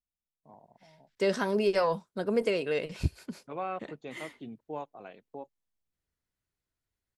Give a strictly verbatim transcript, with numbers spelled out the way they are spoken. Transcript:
อ๋อเจอครั้งเดียวแล้วก็ไม่เจออีกเลย แล้วว่าคุณเจนชอบกินพวกอะไรพวก